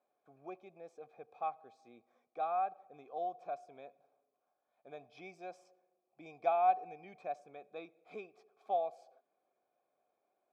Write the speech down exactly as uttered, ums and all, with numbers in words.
The wickedness of hypocrisy. God in the Old Testament, and then Jesus being God in the New Testament, they hate false